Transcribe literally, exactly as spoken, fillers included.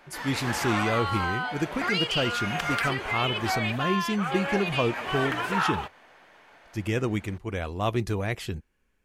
Vision C E O here with a quick invitation to become part of this amazing beacon of hope called Vision. Together we can put our love into action